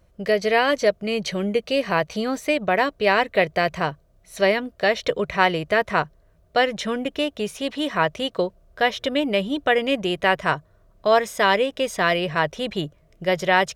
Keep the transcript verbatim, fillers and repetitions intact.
गजराज अपने झुंड के हाथियों से बड़ा प्यार करता था, स्वयं कष्ट उठा लेता था, पर झुंड के किसी भी हाथी को कष्ट में नहीं पड़ने देता था, और सारे के सारे हाथी भी, गजराज